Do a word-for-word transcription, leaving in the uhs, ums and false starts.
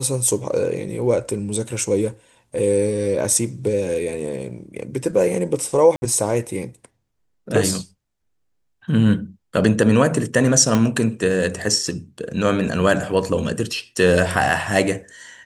مثلا صبح يعني وقت المذاكرة شوية، آه، أسيب آه، يعني بتبقى يعني بتتراوح بالساعات يعني. ايوه. بس مم. طب انت من وقت للتاني مثلا ممكن ت- تحس بنوع من انواع الاحباط لو ما قدرتش تحقق حاجه،